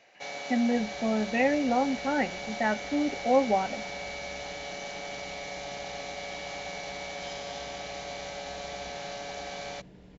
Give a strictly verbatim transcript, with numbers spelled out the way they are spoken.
can live for a very long time without food or water.